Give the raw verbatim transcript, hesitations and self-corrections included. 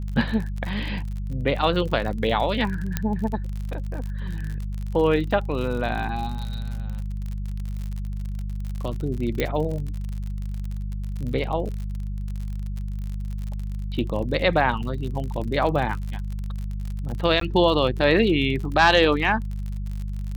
Béo chứ không phải là béo nha. Thôi chắc là có từ gì béo không? Béo chỉ có bẽ bàng thôi chứ không có béo bàng nhỉ. Mà thôi em thua rồi, thế thì ba đều nhá.